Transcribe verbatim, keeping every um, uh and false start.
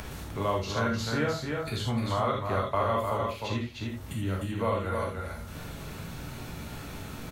L'ausència és un mal que apaga foc xic i aviva el gra.